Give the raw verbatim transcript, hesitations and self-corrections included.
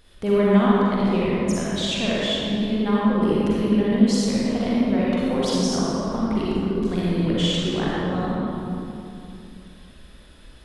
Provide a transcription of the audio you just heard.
They were not adherents of his church, and he did not believe that even a minister had any right to force himself upon people who plainly wished to be left alone.